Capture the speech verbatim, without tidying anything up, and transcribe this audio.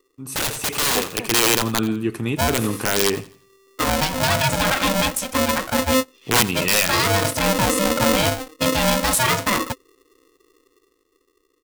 Sí, sí que he querido ir a un all you can eat, pero nunca he... Uy, ni idea.